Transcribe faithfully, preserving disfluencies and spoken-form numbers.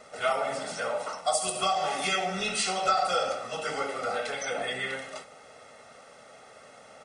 Always yourself. A spus, Doamne, eu niciodată nu te voi trăda.